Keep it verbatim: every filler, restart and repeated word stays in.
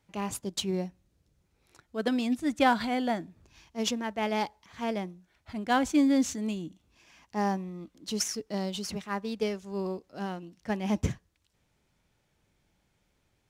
Gaste Dieu. 我的名字叫 Helen. Je m'appelle Helen. 很高兴认识你。Um, je suis, uh, je suis ravie de vous um, connaître.